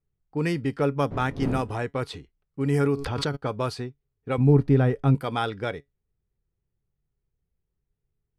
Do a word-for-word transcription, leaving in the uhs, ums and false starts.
कुनै विकल्प बाँकी नभएपछि उनीहरू थचक्क बसे र मूर्तिलाई अङ्कमाल गरे।